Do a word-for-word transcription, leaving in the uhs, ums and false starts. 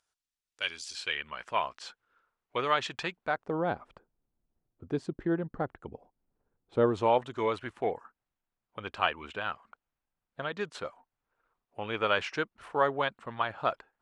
that is to say, in my thoughts, whether I should take back the raft. But this appeared impracticable, so I resolved to go as before, when the tide was down, and I did so, only that I stripped before I went from my hut